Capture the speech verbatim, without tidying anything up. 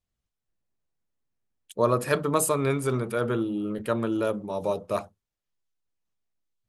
ولا تحب مثلا ننزل نتقابل نكمل لعب مع بعض تحت؟